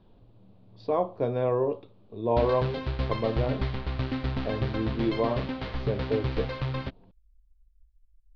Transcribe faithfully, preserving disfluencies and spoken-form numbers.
South Canal Road, Lorong Kembagan, and Rivervale Centre Church.